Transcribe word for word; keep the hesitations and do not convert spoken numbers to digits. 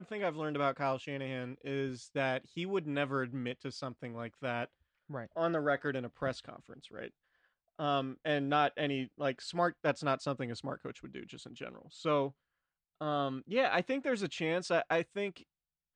thing I've learned about Kyle Shanahan is that he would never admit to something like that right. on the record in a press conference, right? Um, and not any, like, smart, that's not something a smart coach would do, just in general. So, um, yeah, I think there's a chance. I, I think